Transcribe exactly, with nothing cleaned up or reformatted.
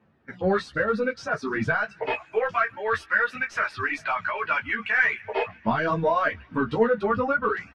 four Spares and Accessories at four by four spares and accessories dot co dot U K. Buy online for door-to-door delivery.